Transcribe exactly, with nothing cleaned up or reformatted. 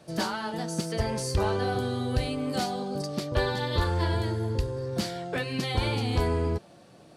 Stardust and swallowing gold, but I remain.